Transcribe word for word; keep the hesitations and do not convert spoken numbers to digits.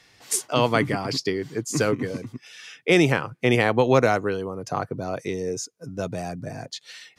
Oh my gosh, dude. It's so good. Anyhow, anyhow, but what I really want to talk about is The Bad Batch.